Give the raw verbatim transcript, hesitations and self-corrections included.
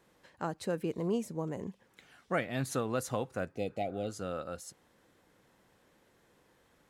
uh, to a Vietnamese woman. Right, and so let's hope that that, that was a, a